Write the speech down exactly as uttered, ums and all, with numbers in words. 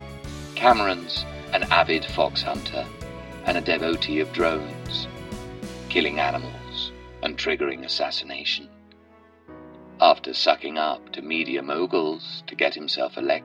Cameron's an avid fox hunter and a devotee of drones, killing animals and triggering assassination. After sucking up to media moguls to get himself elected,